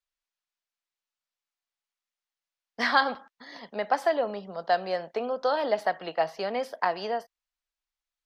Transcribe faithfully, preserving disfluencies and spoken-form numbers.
Me pasa lo mismo también. Tengo todas las aplicaciones habidas